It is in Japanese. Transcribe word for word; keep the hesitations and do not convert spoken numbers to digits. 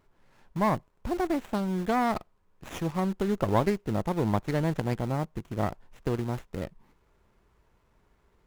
まあ、田辺さんが主犯というか悪いっていうのは多分間違いないんじゃないかなって気がしておりまして、